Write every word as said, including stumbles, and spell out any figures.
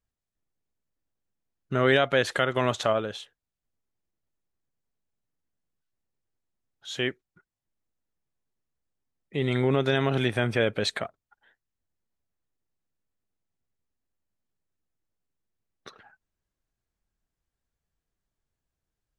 Me voy a ir a pescar con los chavales. Sí. Y ninguno tenemos licencia de pesca.